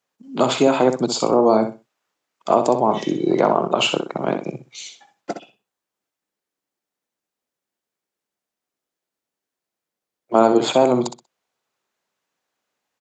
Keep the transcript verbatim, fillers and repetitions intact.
لا فيها حاجات متسربة عادي. اه طبعا دي جامعة من أشهر الجامعات يعني. ما أنا بالفعل مت-